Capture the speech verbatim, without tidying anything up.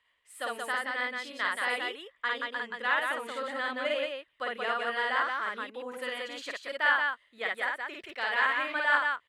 संसाधनांची नासाडी आणि अंतराळ संशोधनामुळे पर्यावरणाला हानी पोहोचण्याची शक्यता याचा तिटकारा आहे मला.